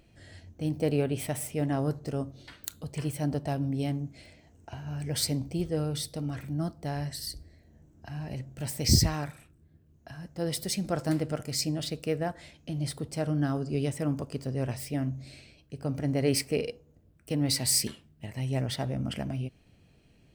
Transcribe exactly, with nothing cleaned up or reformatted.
de interiorización a otro, utilizando también uh, los sentidos, tomar notas, uh, el procesar. Uh, todo esto es importante porque si no se queda en escuchar un audio y hacer un poquito de oración y comprenderéis que, que no es así, ¿verdad? Ya lo sabemos la mayoría.